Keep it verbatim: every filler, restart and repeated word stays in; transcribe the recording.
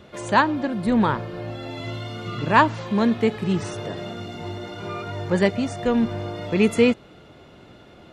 Александр Дюма. Граф Монте-Кристо. По запискам полицейского